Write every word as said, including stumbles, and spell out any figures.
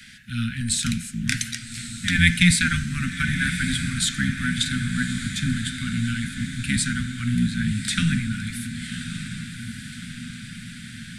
uh, and so forth. And in case I don't want a putty knife, I just want a scraper, I just have a regular two inch putty knife in case I don't want to use a utility knife.